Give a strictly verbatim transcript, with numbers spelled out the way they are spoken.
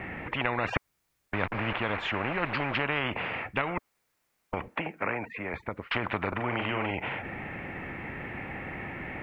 una serie di dichiarazioni. Io aggiungerei da uno Renzi è stato scelto da due milioni